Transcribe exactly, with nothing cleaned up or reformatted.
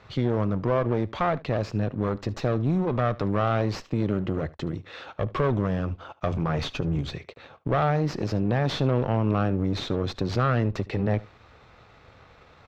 here on the Broadway Podcast Network to tell you about the Rise Theater Directory, a program of Maestra Music. Rise is a national online resource designed to connect